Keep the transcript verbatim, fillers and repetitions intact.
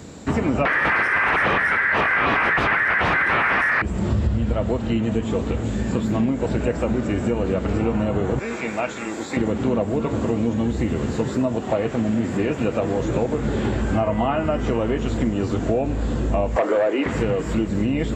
Недоработки и недочеты. Собственно, мы после тех событий сделали определенные выводы и начали усиливать ту работу, которую нужно усиливать. Собственно, вот поэтому мы здесь, для того, чтобы нормально, человеческим языком поговорить с людьми.